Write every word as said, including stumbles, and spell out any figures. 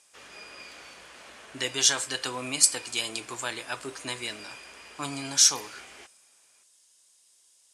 Добежав до того места, где они бывали обыкновенно, он не нашел их.